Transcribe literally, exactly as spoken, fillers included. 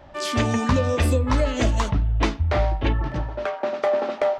True love forever.